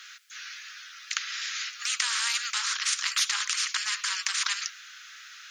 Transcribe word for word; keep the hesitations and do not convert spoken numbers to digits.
Niederheimbach ist ein staatlich anerkannter Fremd